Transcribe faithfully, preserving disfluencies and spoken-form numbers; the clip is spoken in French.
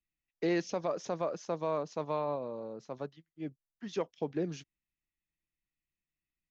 Et ça va, ça va, ça va, ça va, euh, ça va diminuer plusieurs problèmes.